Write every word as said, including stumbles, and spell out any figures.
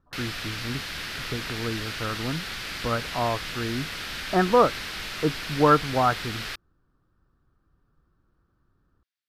preseason, particularly the third one, but all three. And look, it's worth watching.